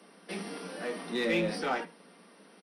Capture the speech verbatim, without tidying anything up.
I yeah. think so.